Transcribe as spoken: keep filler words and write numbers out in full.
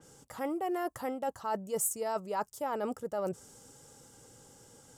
खण्डनखण्डखाद्यस्य व्याख्यानं कृतवन्तः।